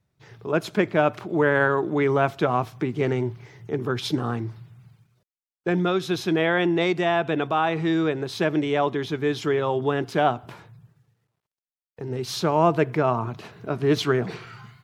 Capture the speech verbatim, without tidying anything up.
But let's pick up where we left off, beginning in verse nine. Then Moses and Aaron, Nadab and Abihu, and the seventy elders of Israel went up, and they saw the God of Israel.